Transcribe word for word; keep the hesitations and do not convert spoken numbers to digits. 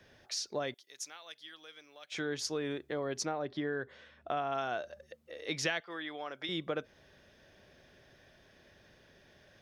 Like, it's not like you're living luxuriously, or it's not like you're uh, exactly where you want to be, but